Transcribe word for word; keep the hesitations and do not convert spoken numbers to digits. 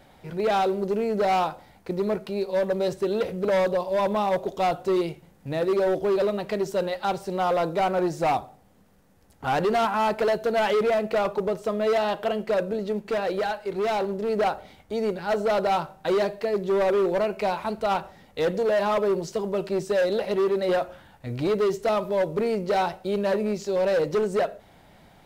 Real Madrid kadib markii oo dhameystay lix bilood oo amaah ku qaatay naadiga waqooyiga lana ka dhisan ee Arsenal Gunners. dhinaca kale tana ciyaaryahanka kubad sameeyaha qaranka Belgiumka iyo Real Madrid Eden Hazard ayaa ka jawaabay wararka xanta ee dulay haabay mustaqbalkiisa ee la xiriirinaya geeda Stamford Bridge iyo naadigiisa hore Chelsea.